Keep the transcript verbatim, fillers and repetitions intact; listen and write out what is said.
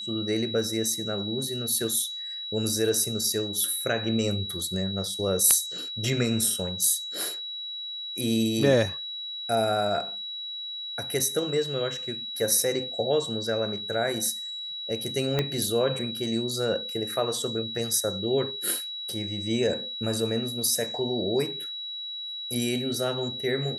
estudo dele baseia-se na luz e nos seus, vamos dizer assim, nos seus fragmentos, né? Nas suas dimensões. E É, a, a questão mesmo, eu acho que, que a série Cosmos, ela me traz, é que tem um episódio em que ele usa, que ele fala sobre um pensador que vivia mais ou menos no século oito, e ele usava um termo